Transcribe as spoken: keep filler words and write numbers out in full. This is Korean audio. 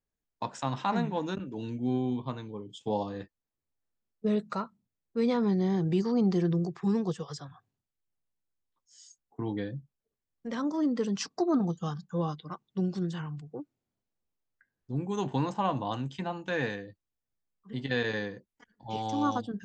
막상 하는 응. 거는 농구 하는 걸 좋아해. 왜일까? 왜냐면은 미국인들은 농구 보는 거 좋아하잖아. 그러게. 근데 한국인들은 축구 보는 거 좋아, 좋아하더라? 농구는 잘 안 보고. 농구도 보는 사람 많긴 한데, 그래? 이게, 대중화가 어, 좀